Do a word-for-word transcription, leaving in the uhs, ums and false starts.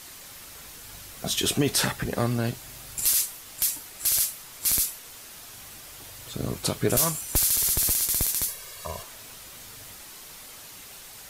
That's just me tapping it on now. So I'll tap it on. Oh.